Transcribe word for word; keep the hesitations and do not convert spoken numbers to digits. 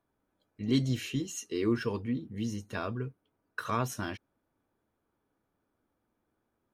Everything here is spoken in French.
L'édifice est aujourd'hui visitable grâce à un chemin.